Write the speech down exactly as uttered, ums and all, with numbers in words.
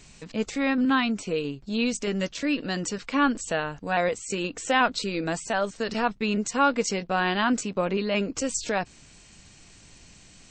Yttrium ninety, used in the treatment of cancer, where it seeks out tumor cells that have been targeted by an antibody linked to strep.